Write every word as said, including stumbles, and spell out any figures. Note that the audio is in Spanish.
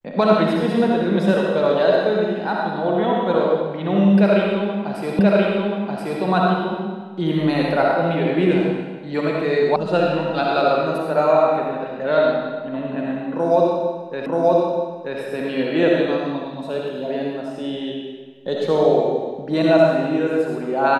Eh, Bueno, al principio sí me atendió el mesero, pero ya después dije, ah, pues no volvió, pero vino un carrito, así un carrito, así automático, y me trajo mi bebida. Y yo me quedé, guau, o sea, no, la, la verdad no esperaba que me trajera en un, en un robot, el robot, este, mi bebida, no, no, no sabía que ya habían así hecho bien las medidas de seguridad